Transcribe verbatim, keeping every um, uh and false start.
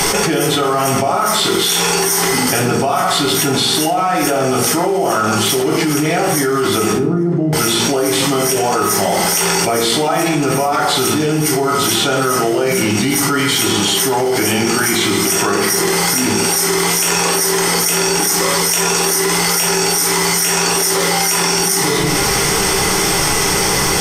pins are on boxes, and the boxes can slide on the throw arm. So what you have here is a variable displacement water pump. By sliding the boxes in towards the center of the leg, it decreases the stroke and increases the pressure.